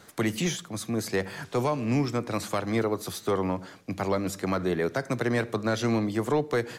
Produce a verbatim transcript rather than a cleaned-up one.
в политическом смысле, то вам нужно трансформироваться в сторону парламентской модели. Вот так, например, под нажимом Европы